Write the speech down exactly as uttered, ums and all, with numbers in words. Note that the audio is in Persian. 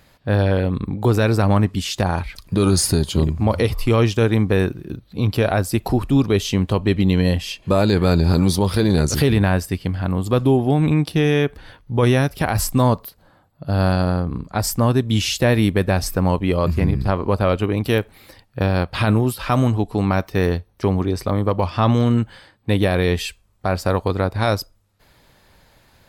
گذر زمان بیشتر. درسته، چون ما احتیاج داریم به اینکه از یک کوه دور بشیم تا ببینیمش. بله بله، هنوز ما خیلی نزدیک خیلی نزدیکیم هنوز. و دوم اینکه باید که اسناد اسناد بیشتری به دست ما بیاد، یعنی با توجه به اینکه هنوز همون حکومت جمهوری اسلامی و با همون نگرش بر سر قدرت هست،